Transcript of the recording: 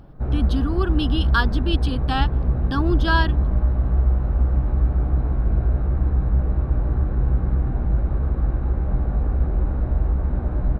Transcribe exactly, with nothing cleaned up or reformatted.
ते जरूर मिगी अज्ज बी चेता ऐ द'ऊं ज्हार